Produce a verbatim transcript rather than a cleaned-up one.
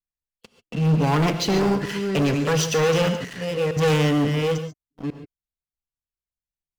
you want it to, and you're frustrated, then